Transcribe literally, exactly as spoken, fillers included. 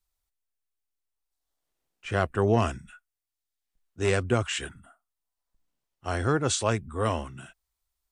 Chapter one. The Abduction. I heard a slight groan.